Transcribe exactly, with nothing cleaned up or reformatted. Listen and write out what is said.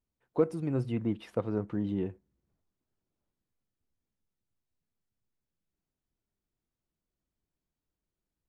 Quantos minutos de lift você tá fazendo por dia?